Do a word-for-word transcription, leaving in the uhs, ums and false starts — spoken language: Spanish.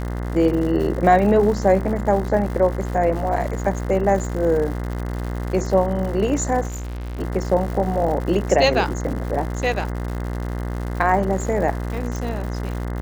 del, a mí me gusta, es que me está gustando y creo que está de moda, esas telas uh, que son lisas y que son como licra. Seda, dicen, ¿verdad? Seda. Ah, es la seda. Es seda, sí.